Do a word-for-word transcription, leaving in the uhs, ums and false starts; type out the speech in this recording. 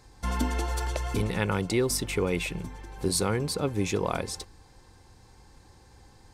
In an ideal situation, the zones are visualized